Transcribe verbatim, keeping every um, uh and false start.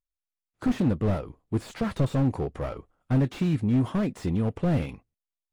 Cushion the blow with Stratos Encore Pro and achieve new heights in your playing.